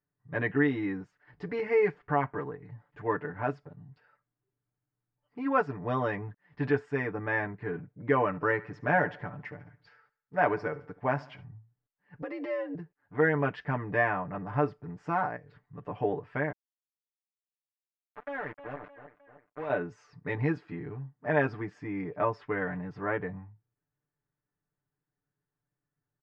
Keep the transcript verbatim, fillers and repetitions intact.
and agrees to behave properly toward her husband. He wasn't willing to just say the man could go and break his marriage contract. That was out of the question. But he did very much come down on the husband's side of the whole affair. The married woman was, in his view, and as we see elsewhere in his writing,